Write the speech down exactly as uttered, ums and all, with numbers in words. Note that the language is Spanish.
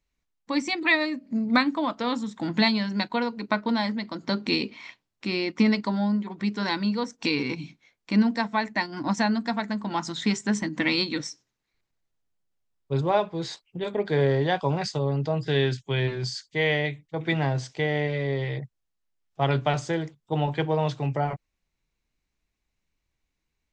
Pues siempre van como todos sus cumpleaños. Me acuerdo que Paco una vez me contó que, que tiene como un grupito de amigos que, que nunca faltan, o sea, nunca faltan como a sus fiestas entre ellos. Pues va, pues yo creo que ya con eso, entonces, pues, ¿qué, qué opinas? ¿Qué para el pastel, como qué podemos comprar?